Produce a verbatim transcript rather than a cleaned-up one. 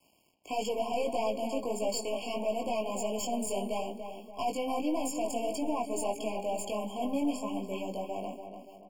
تجربه‌های دردناک گذشته همواره در نظرشان زنده‌اند. آدرنالین از خاطراتی محافظت کرده است که آنها نمی‌خواهند به یاد آورند.